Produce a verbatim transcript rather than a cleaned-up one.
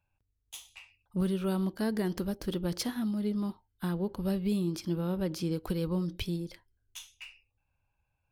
Buri rwamukaaga nituba turi bakye aha murimo ahabw'okuba baingi nibaba bagiire kureeba omupiira.